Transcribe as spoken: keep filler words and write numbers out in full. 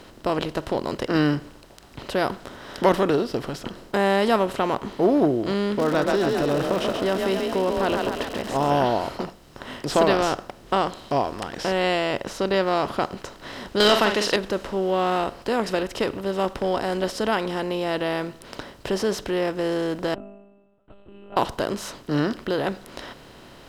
bara vill hitta på någonting. Mm. Tror jag. Vart var du ute förresten? Eh, jag var på Flamman. Oh, mm. Var det där tidigt eller först? Jag fick gå pärlefort. Ja. Så det var, ja. Ja, nice. Eh, så det var skönt. Vi var faktiskt ute på, det var också väldigt kul. Vi var på en restaurang här nere, precis bredvid Statens, mm. blir det.